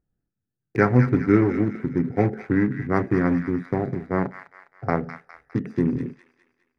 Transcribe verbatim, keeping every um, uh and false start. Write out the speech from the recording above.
quarante-deux route des Grands Crus, vingt et un, deux cent vingt à Picquigny